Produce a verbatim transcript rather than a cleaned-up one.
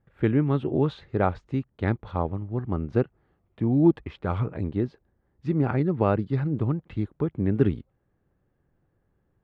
فلمہ منٛز اوس حراستی کیمپ ہاون وول منظر تیوٗت اشتعال انگیز ز مےٚ آیہ نہٕ واریاہن دۄہن ٹھیک پٲٹھۍ نیندرٕے۔